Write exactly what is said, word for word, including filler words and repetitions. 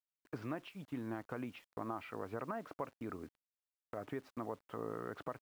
значительное количество нашего зерна экспортируется. Соответственно, вот экспорт,